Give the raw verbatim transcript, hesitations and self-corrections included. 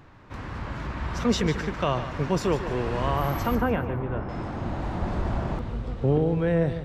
상심이 클까 공포스럽고 와 상상이 안 됩니다. 오메